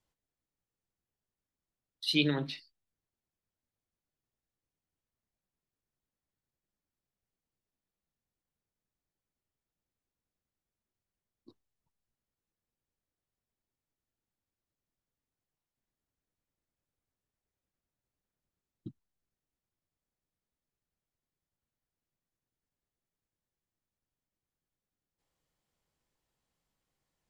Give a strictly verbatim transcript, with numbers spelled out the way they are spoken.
Sí, no manches.